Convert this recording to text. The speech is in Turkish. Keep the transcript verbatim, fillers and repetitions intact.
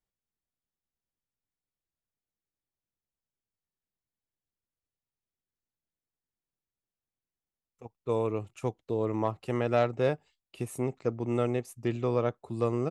Çok doğru, çok doğru. Mahkemelerde kesinlikle bunların hepsi delil olarak kullanılır.